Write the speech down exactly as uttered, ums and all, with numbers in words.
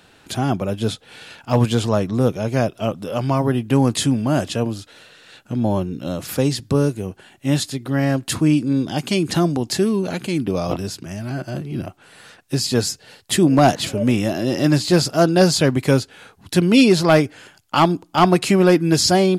time. But I just, I was just like, look, I got, uh, I'm already doing too much. I was, I'm on uh, Facebook or Instagram, tweeting. I can't tumble too. I can't do all this, man. I, I you know, it's just too much for me, and it's just unnecessary because to me, it's like I'm I'm accumulating the same